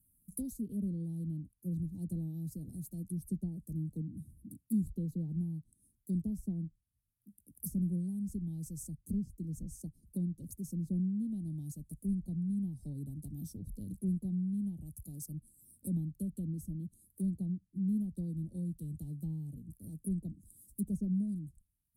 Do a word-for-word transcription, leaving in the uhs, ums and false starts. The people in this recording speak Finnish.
tosi erilainen, kun esimerkiksi ajatellaan aasialaista, että just sitä, että niin kuin yhteisöjä nämä, kun tässä on tässä niin kuin länsimaisessa, kristillisessä kontekstissa, niin se on nimenomaan se, että kuinka minä hoidan tämän suhteen, kuinka minä ratkaisen oman tekemiseni, kuinka minä toimin oikein tai väärin, tai kuinka, mikä se mun